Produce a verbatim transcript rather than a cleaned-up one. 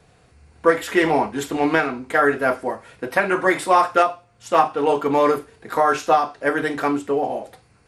Brakes came on. Just the momentum carried it that far. The tender brakes locked up, stopped the locomotive. The car stopped. Everything comes to a halt.